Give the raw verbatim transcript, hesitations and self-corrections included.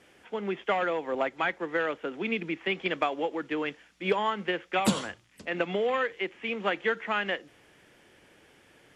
When we start over, like Mike Rivero says, we need to be thinking about what we're doing beyond this government. And the more it seems like you're trying to